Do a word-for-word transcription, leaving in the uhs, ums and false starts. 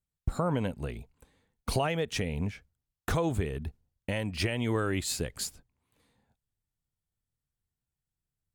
permanently. Climate change, COVID, and January sixth.